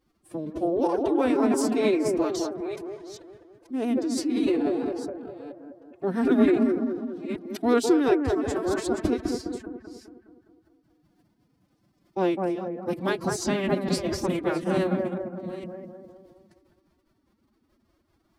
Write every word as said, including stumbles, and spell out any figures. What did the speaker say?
What do I unscathed last week? Man, does he, uh, or how do we, or there's something like controversial takes? Like, like Michael Sanders, you just say about him.